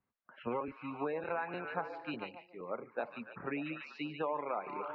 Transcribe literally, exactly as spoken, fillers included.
Roedd hi wir angen casglu neithiwr, daeth hi pryd sydd orau i'w